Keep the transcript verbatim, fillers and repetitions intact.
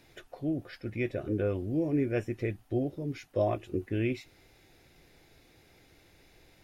Krug studierte an der Ruhr-Universität Bochum Sport und Griechisch.